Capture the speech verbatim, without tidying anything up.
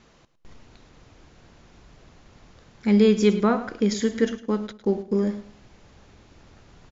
леди баг и супер кот куклы